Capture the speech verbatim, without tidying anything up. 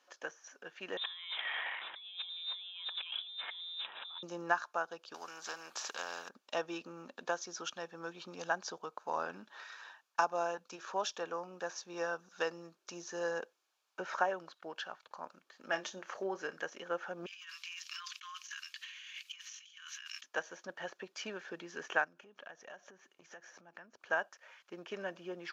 dass viele in den Nachbarregionen sind, äh, erwägen, dass sie so schnell wie möglich in ihr Land zurück wollen. Aber die Vorstellung, dass wir, wenn diese Befreiungsbotschaft kommt, Menschen froh sind, dass ihre Familien, die noch dort sind, jetzt sicher sind, dass es eine Perspektive für dieses Land gibt. Als erstes, ich sage es mal ganz platt, den Kindern, die hier in die